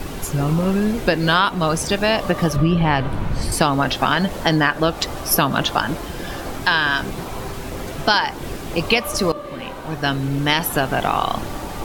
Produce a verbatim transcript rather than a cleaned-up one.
Some of it, but not most of it, because we had so much fun, and that looked so much fun. Um, but it gets to a point where the mess of it all